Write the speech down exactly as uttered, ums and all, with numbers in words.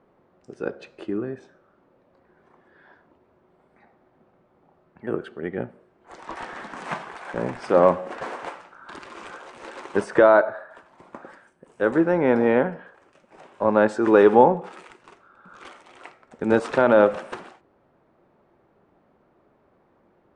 Is that chiquiles? It looks pretty good. Okay, so it's got everything in here, all nicely labeled, in this kind of